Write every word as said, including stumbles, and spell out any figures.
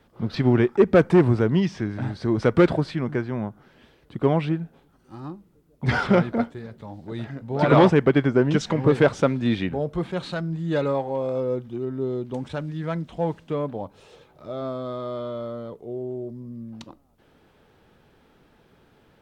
Donc si vous voulez épater vos amis, c'est, c'est, ça peut être aussi une occasion. Hein. Tu commences, Gilles ? Hein ? épater, attends, oui. Bon, tu alors, commences à épater tes amis. Qu'est-ce qu'on oui. peut faire samedi, Gilles ? Bon, on peut faire samedi, alors, euh, de, le, donc samedi vingt-trois octobre, euh, au...